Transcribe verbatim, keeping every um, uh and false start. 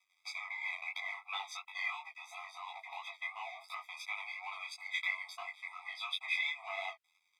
Seemingly making your maths appeal, because there's an awful lot of you know if it's going to be one of those computing things like human resource machine where